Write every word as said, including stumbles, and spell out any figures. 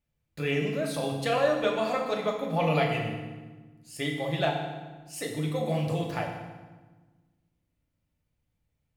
ଟ୍ରେନ୍‌ରେ ଶୌଚାଳୟ ବ୍ୟବହାର କରିବାକୁ ଭଲ ଲାଗେନି। ସେ କହିଲା, ସେଗୁଡ଼ିକ ଗନ୍ଧଉଥାଏ।